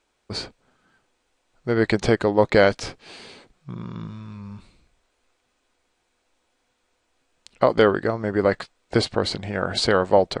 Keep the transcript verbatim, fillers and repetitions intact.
Maybe we can take a look at. Um, oh, there we go. Maybe like this person here, Sarah Volter.